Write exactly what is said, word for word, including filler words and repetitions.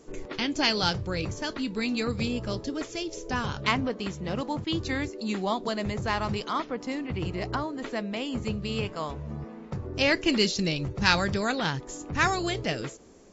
Anti-lock brakes help you bring your vehicle to a safe stop. And with these notable features, you won't want to miss out on the opportunity to own this amazing vehicle. Air conditioning, power door locks, power windows,